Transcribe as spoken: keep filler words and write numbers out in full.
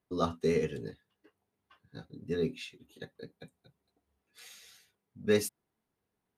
Allah değerini. Yani direkt şirk. Bes